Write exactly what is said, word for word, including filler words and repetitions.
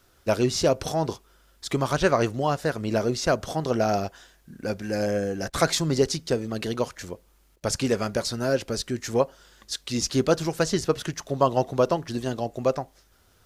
Il a réussi à prendre ce que Makhachev arrive moins à faire, mais il a réussi à prendre la, la, la, la traction médiatique qu'avait McGregor, tu vois. Parce qu'il avait un personnage, parce que, tu vois, ce qui, ce qui est pas toujours facile, c'est pas parce que tu combats un grand combattant que tu deviens un grand combattant.